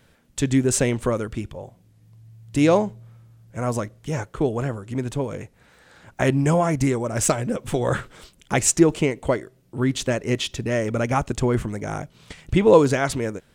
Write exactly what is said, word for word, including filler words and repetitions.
to do the same for other people. Deal? And I was like, yeah, cool, whatever. Give me the toy. I had no idea what I signed up for. I still can't quite reach that itch today, but I got the toy from the guy. People always ask me,